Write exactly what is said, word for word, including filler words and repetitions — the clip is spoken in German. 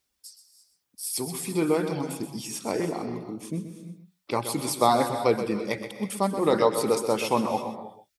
So viele Leute haben für Israel angerufen? Glaubst du, das war einfach, weil die den Act gut fanden oder glaubst du, dass da schon auch